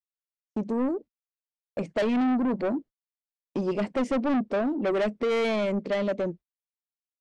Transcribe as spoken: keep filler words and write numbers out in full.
Si tú estás en un grupo y llegaste a ese punto, lograste entrar en la temporada